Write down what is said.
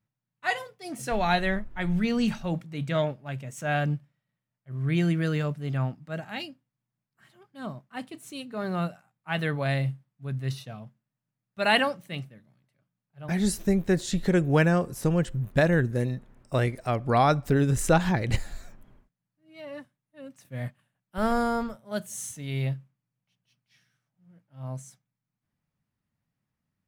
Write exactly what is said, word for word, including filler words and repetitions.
I don't think so either. I really hope they don't, like I said. I really, really hope they don't. But I I don't know. I could see it going on either way with this show. But I don't think they're going to. I don't I just think, think that she could have went out so much better than like a rod through the side. yeah, yeah, that's fair. Um, let's see. What else?